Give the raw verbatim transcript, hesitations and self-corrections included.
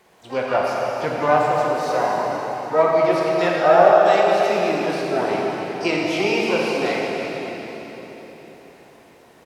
with us to bless us with song. Lord, we just commit all things to you this morning. In Jesus' name.